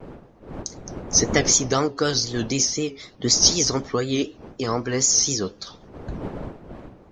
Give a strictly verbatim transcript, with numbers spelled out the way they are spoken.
Cet accident cause le décès de six employés et en blesse six autres.